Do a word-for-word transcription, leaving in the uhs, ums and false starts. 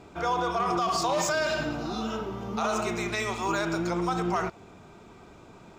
प्यो दे मरण दा अफसोस है। अर्ज की नहीं हुजूर है तो कलमा जो पढ़